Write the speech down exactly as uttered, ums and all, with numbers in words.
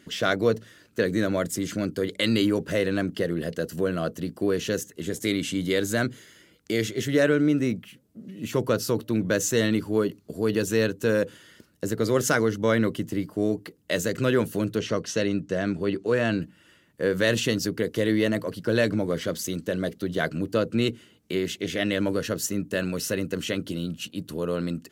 Tényleg Dina Marci is mondta, hogy ennél jobb helyre nem kerülhetett volna a trikó, és ezt, és ezt én is így érzem. És, és ugye erről mindig sokat szoktunk beszélni, hogy, hogy azért ezek az országos bajnoki trikók, ezek nagyon fontosak szerintem, hogy olyan versenyzőkre kerüljenek, akik a legmagasabb szinten meg tudják mutatni, és, és ennél magasabb szinten most szerintem senki nincs itthonról, mint